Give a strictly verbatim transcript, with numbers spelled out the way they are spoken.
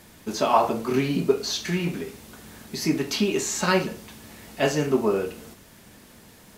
So are the grieb streebling. You see, the T is silent, as in the word